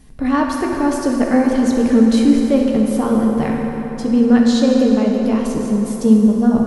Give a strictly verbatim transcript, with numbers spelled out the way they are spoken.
Perhaps the crust of the earth has become too thick and solid there to be much shaken by the gases and steam below.